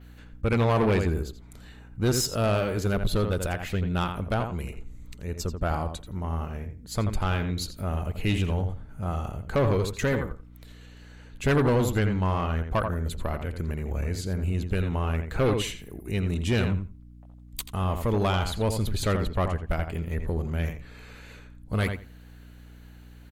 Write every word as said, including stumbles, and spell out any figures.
But in a lot of ways it is. This uh, is an episode that's actually not about me. It's about my sometimes uh, occasional uh, co-host, Traver. Traver Bowe has been my partner in this project in many ways, and he's been my coach in the gym uh, for the last, well, since we started this project back in April and May. When I